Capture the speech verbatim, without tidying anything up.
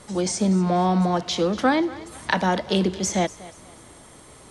We're seeing more and more children, about eighty percent.